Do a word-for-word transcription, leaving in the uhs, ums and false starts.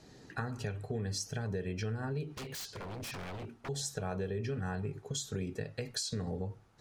Anche alcune strade regionali ex-provinciali o strade regionali costruite ex novo.